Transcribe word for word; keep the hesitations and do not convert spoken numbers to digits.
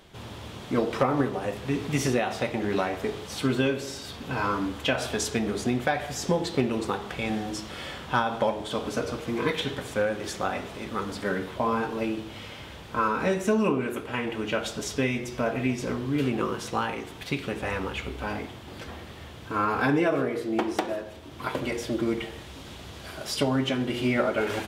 your primary lathe, this is our secondary lathe. It's reserved um, just for spindles, and in fact for small spindles like pens, uh, bottle stoppers, that sort of thing, I actually prefer this lathe. It runs very quietly. Uh, it's a little bit of a pain to adjust the speeds, but it is a really nice lathe, particularly for how much we paid. Uh, and the other reason is that I can get some good uh, storage under here. I don't have